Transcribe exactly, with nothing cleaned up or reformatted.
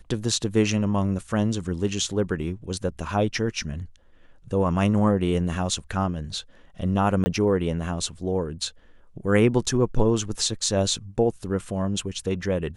of this division among the Friends of Religious Liberty was that the High Churchmen, though a minority in the House of Commons and not a majority in the House of Lords, were able to oppose with success both the reforms which they dreaded.